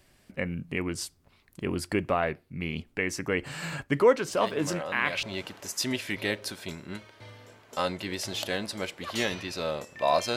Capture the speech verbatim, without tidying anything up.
and it was it was good by me, basically. The Gorge itself is an action. Hier gibt es ziemlich viel Geld zu finden an gewissen Stellen, zum Beispiel hier in dieser Vase.